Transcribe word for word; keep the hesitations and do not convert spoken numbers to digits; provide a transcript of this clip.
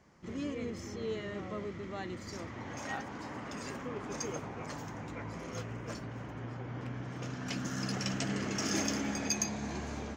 Двери все повыбивали, все.